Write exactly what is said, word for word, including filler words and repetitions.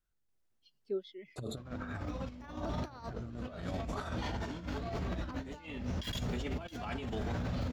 就是。它真的真的管用吗？可以可以帮你把你摸摸。